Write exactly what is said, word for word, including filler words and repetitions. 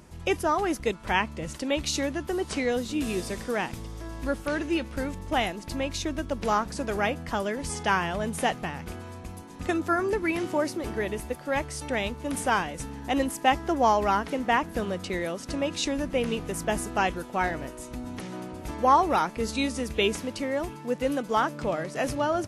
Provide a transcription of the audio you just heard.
It's always good practice to make sure that the materials you use are correct. Refer to the approved plans to make sure that the blocks are the right color, style, and setback. Confirm the reinforcement grid is the correct strength and size, and inspect the wall rock and backfill materials to make sure that they meet the specified requirements. Wall rock is used as base material within the block cores as well as